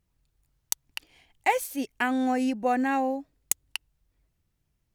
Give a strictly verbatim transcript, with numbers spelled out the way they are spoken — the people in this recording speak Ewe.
Esi aŋɔ yibɔ na wo.